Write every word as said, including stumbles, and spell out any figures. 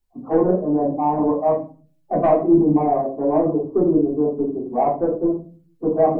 Dakota, and then Iowa up about eighty miles. The largest city in the district is Rochester. We're talking